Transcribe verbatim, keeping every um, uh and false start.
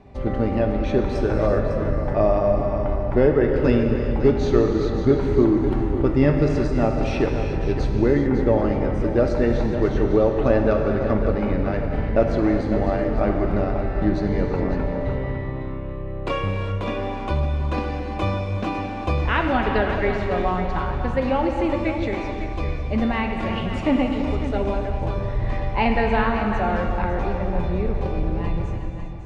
Between having ships that are uh, very, very clean, good service, good food, but the emphasis is not the ship. It's where you're going, it's the destinations which are well planned out by the company, and I, that's the reason why I would not use any other line. I wanted to go to Greece for a long time, because you always see the pictures in the magazines, and they just look so wonderful. And those islands are, are even more beautiful.